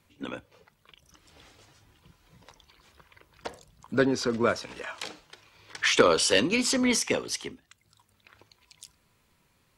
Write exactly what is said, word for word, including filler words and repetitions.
Да не согласен я. Что, с Энгельсом или с Каутским?